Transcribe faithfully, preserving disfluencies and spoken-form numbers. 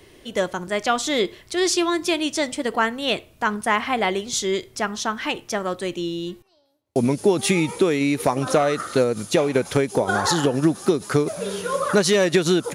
易德防灾教室就是希望建立正确的观念，当灾害来临时，将伤害降到最低。我们过去对于防灾的教育的推广啊，是融入各科，那现在就是